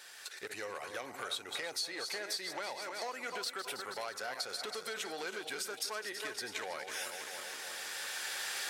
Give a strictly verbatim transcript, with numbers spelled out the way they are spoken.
If you're a young person who can't see or can't see well, audio description provides access to the visual images that sighted kids enjoy.